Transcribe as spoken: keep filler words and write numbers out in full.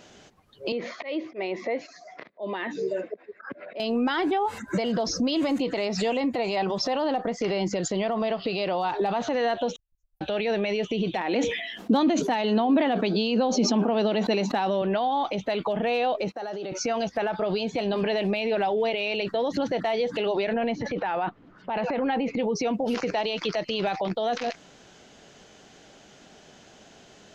y seis meses o más. En mayo del dos mil veintitrés, yo le entregué al vocero de la presidencia, el señor Homero Figueroa, la base de datos de medios digitales, donde está el nombre, el apellido, si son proveedores del Estado o no, está el correo, está la dirección, está la provincia, el nombre del medio, la U R L y todos los detalles que el gobierno necesitaba para hacer una distribución publicitaria equitativa con todas las